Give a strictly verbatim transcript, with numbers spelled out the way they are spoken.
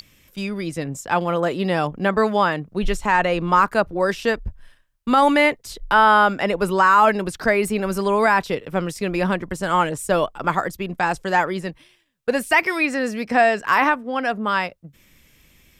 Few reasons I want to let you know. Number one, we just had a mock-up worship moment, um, and it was loud and it was crazy and it was a little ratchet, if I'm just going to be one hundred percent honest. So my heart's beating fast for that reason. But the second reason is because I have one of my